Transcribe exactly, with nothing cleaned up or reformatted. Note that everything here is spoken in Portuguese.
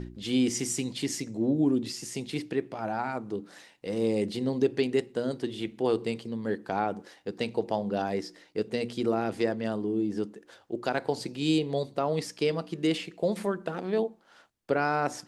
de se sentir seguro, de se sentir preparado, é, de não depender tanto de, pô, eu tenho que ir no mercado, eu tenho que comprar um gás, eu tenho que ir lá ver a minha luz. eu te- O cara conseguir montar um esquema que deixe confortável para